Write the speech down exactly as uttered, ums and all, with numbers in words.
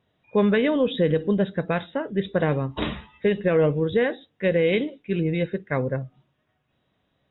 Quan veia un ocell a punt d'escapar-se, disparava, fent creure al burgès que era ell qui l'hi havia fet caure.